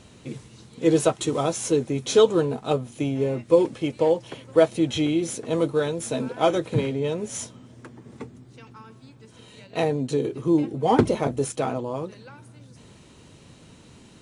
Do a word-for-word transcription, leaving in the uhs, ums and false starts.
It is up to us, uh, the children of the uh, boat people, refugees, immigrants, and other Canadians, and uh, who want to have this dialogue,